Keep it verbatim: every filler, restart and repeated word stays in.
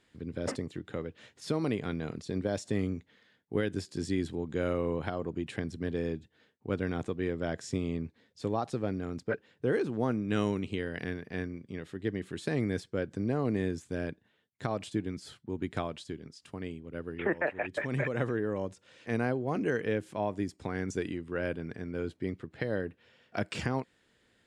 investing through COVID. So many unknowns, investing where this disease will go, how it'll be transmitted, whether or not there'll be a vaccine. So lots of unknowns, but there is one known here. And, and, you know, forgive me for saying this, but the known is that college students will be college students, twenty whatever year olds, really twenty whatever year olds. And I wonder if all of these plans that you've read and, and those being prepared account